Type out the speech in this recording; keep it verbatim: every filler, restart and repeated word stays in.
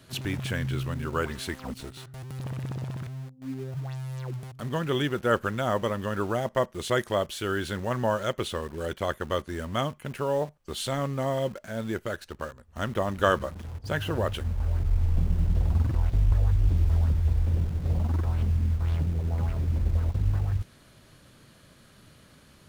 Speed changes when you're writing sequences. I'm going to leave it there for now, but I'm going to wrap up the Cyclops series in one more episode where I talk about the amount control, the sound knob, and the effects department. I'm Don Garbutt. Thanks for watching.